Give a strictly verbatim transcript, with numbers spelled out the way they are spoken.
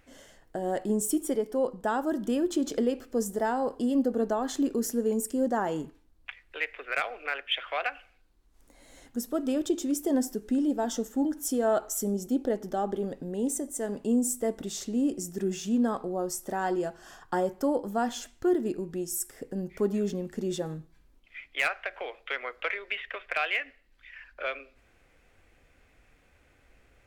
In sicer je to Davor Devčič, lep pozdrav in dobrodošli v Slovenski oddaji. Lep pozdrav, najlepša hvala. Gospod Devčič, vi ste nastopili vašo funkcijo, se mi zdi, pred dobrim mesecem in ste prišli z družino v Avstralijo. A je to vaš prvi obisk pod Južnim križem? Ja, tako. To je moj prvi obisk Avstralije. Um,